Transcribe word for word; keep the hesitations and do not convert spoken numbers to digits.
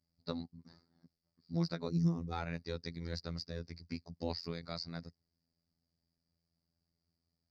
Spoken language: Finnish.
Muistaako ihan väärin, että jotenkin myös tämmöistä jotenkin pikkupossujen kanssa näitä